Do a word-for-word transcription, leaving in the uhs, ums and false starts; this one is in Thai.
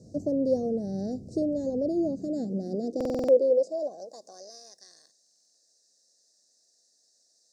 คนเดียวนะทีมงานเราไม่ได้เยอะขนาดนั้นนะแกรู้ดีไม่ใช่หรอตั้งแต่ตอนแรก